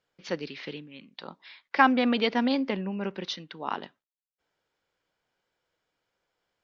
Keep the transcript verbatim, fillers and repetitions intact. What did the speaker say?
di riferimento, cambia immediatamente il numero percentuale.